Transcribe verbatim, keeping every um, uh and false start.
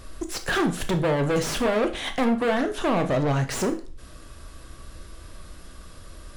It's comfortable this way, and Grandfather likes it.